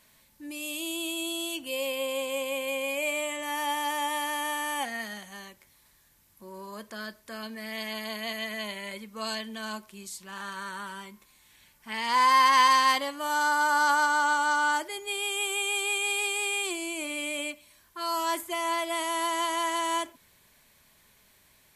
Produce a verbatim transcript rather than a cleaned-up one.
élek. Ott adtam egy barna kislányt hervadni, a szelet